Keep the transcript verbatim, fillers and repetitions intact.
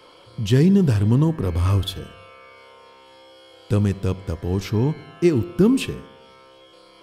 જૈન ધર્મનો પ્રભાવ છે. તમે તપ તપો છો એ ઉત્તમ છે,